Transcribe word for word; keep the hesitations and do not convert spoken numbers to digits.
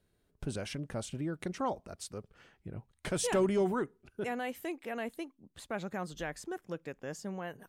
possession, custody, or control. That's the, you know, custodial yeah. route. and I think, and I think Special Counsel Jack Smith looked at this and went,